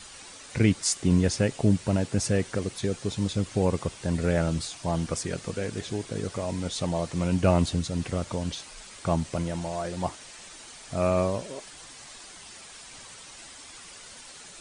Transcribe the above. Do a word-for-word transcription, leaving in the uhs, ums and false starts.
Ritstin ja se kumppaneiden seikkailut sijoittuu semmoisen Forgotten Realms-fantasiatodellisuuteen, joka on myös samalla tämmöinen Dungeons and Dragons-kampanjamaailma. Öö,